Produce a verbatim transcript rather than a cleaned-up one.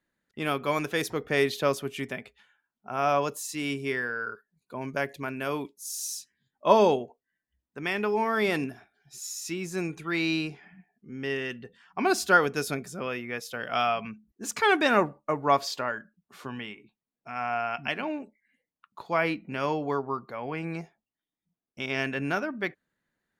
you know, go on the Facebook page. Tell us what you think. Uh, let's see here. Going back to my notes. Oh, The Mandalorian season three mid. I'm going to start with this one because I'll let you guys start. Um, this has kind of been a, a rough start for me. Uh, I don't quite know where we're going. And another big